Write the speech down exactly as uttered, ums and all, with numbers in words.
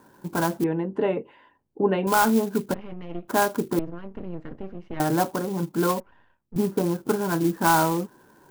comparación entre una imagen súper genérica que te hizo una inteligencia artificial a, por ejemplo, diseños personalizados